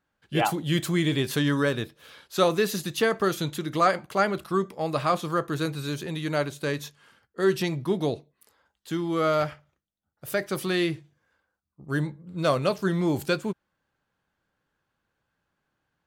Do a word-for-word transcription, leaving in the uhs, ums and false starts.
You, yeah. tw- you tweeted it, so you read it. So this is the chairperson to the Gli- climate group on the House of Representatives in the United States, urging Google to uh, effectively, rem- no, not remove. That would